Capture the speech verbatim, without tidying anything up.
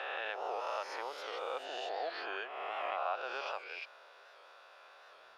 Kooperation zu öffentlichen Hochschulen und privater Wirtschaft ist.